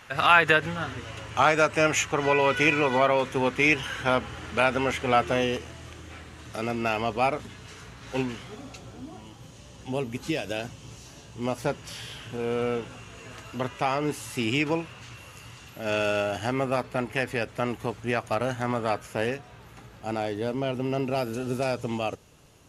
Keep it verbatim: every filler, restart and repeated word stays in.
عائدات عائدات هم شكر بالوتير وضرورة وتير بعد مشكلاتي أنا النعمة بار بول بتي هذا مقصد برتعامل سيهيبل هم ذاتن كيفية تن كوبريا قرة هم ذات سي أنا إذا مردم نن رضايتم بار